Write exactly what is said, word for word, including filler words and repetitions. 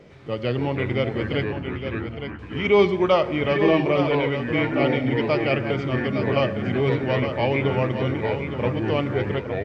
జగన్మోహన్ రెడ్డి గారికి వ్యతిరేకం రెడ్డి గారికి వ్యతిరేకం ఈ రోజు కూడా ఈ రఘురామరాజు అనే వ్యక్తి కానీ మిగతా క్యారెక్టర్స్ అందరినీ కూడా ఈ రోజు వాళ్ళ పావులుగా వాడుకొని ప్రభుత్వానికి వ్యతిరేకం